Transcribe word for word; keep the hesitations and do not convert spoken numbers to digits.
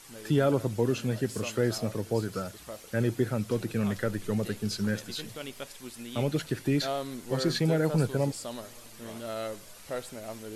Τι άλλο θα μπορούσε να έχει προσφέρει στην ανθρωπότητα, αν υπήρχαν τότε κοινωνικά δικαιώματα και ενσυναίσθηση. Άμα το σκεφτείς, όσοι σήμερα έχουν θέμα.